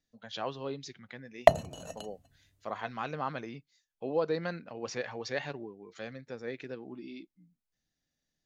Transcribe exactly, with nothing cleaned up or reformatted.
وما كانش عاوز هو يمسك مكان الايه باباه. فراح المعلم عمل ايه، هو دايما هو سا... هو ساحر و- وفاهم انت زي كده بيقول ايه،